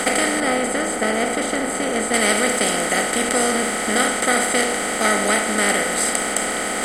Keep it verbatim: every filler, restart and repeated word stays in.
recognizes that efficiency isn't everything, that people, not profit, are what matters.